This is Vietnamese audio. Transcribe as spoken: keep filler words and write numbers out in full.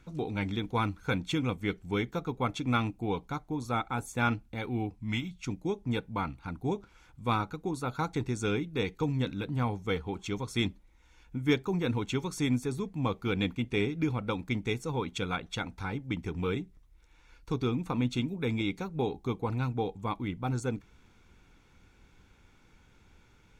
các bộ ngành liên quan khẩn trương làm việc với các cơ quan chức năng của các quốc gia a sê an, e u, Mỹ, Trung Quốc, Nhật Bản, Hàn Quốc và các quốc gia khác trên thế giới để công nhận lẫn nhau về hộ chiếu vaccine. Việc công nhận hộ chiếu vaccine sẽ giúp mở cửa nền kinh tế, đưa hoạt động kinh tế xã hội trở lại trạng thái bình thường mới. Thủ tướng Phạm Minh Chính cũng đề nghị các bộ, cơ quan ngang bộ và Ủy ban nhân dân